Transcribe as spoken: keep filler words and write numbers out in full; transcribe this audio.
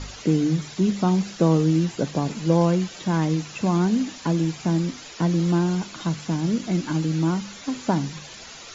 things, we found stories about Loy Chai Chuan, Alisan, Alima Hassan, and Alima Hassan.